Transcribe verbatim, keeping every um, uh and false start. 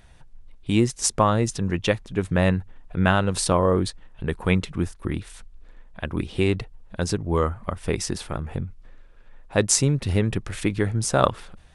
He is despised and rejected of men, a man of sorrows, and acquainted with grief. And we hid, as it were, our faces from him. Had seemed to him to prefigure himself,